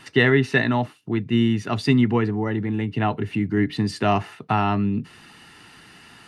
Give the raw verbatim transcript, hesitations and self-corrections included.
scary setting off with these. I've seen you boys have already been linking up with a few groups and stuff. Um,